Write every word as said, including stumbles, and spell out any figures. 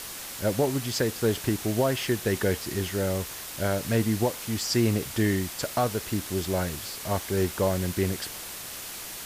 Uh, what would you say to those people? Why should they go to Israel? Uh, maybe what you've seen it do to other people's lives after they've gone and been exposed?